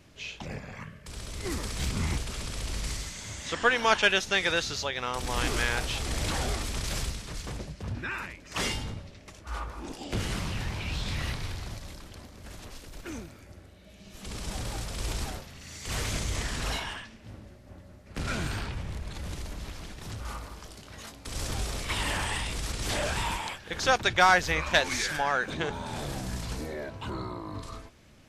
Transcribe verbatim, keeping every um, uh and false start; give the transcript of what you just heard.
So pretty much I just think of this as like an online match. Nice. Except the guys ain't that smart.